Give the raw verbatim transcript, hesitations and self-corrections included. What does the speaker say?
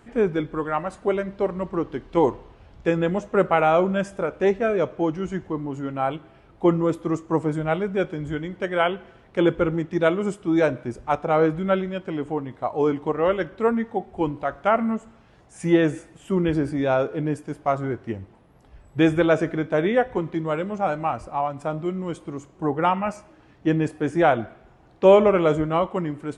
Desde el programa Escuela Entorno Protector tenemos preparada una estrategia de apoyo psicoemocional con nuestros profesionales de atención integral que le permitirá a los estudiantes, a través de una línea telefónica o del correo electrónico, contactarnos si es su necesidad en este espacio de tiempo. Desde la Secretaría continuaremos además avanzando en nuestros programas y en especial todo lo relacionado con infraestructura